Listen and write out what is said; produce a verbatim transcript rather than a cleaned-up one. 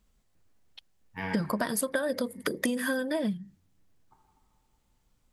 À, Kiểu có bạn giúp đỡ thì tôi cũng tự tin hơn đấy.